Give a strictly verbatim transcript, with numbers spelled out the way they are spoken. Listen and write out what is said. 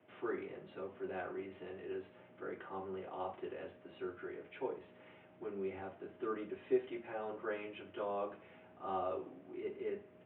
free. And so for that reason, it is very commonly opted as the surgery of choice. When we have the thirty to fifty pound range of dog, uh, it, it